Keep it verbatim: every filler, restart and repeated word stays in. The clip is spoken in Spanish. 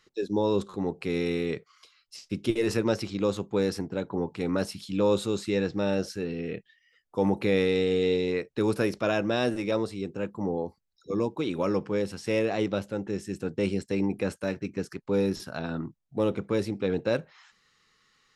diferentes modos, como que si quieres ser más sigiloso, puedes entrar como que más sigiloso, si eres más eh, como que te gusta disparar más, digamos, y entrar como lo loco, igual lo puedes hacer. Hay bastantes estrategias, técnicas, tácticas que puedes, am, bueno, que puedes implementar.